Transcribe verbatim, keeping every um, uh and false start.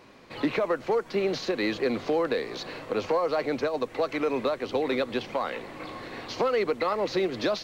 He covered fourteen cities in four days, but as far as I can tell, the plucky little duck is holding up just fine. It's funny, but Donald seems just